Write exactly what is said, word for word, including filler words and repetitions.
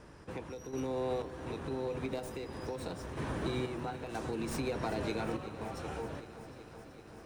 Por ejemplo, tú no, tú olvidaste cosas y marcan la policía para llegar a un tiempo.